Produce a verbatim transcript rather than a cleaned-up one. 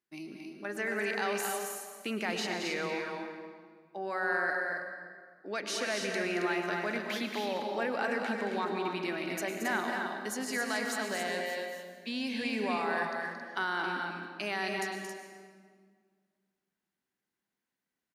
I mean, what does everybody else think I should do? Or what should I be doing in life? Like, what do people, what do other people want me to be doing? It's like, no, this is your life to live. Be who you are. Um, and